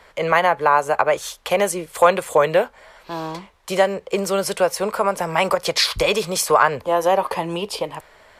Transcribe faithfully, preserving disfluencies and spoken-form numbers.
in meiner Blase, aber ich kenne sie, Freunde, Freunde, mhm. die dann in so eine Situation kommen und sagen, mein Gott, jetzt stell dich nicht so an. Ja, sei doch kein Mädchen.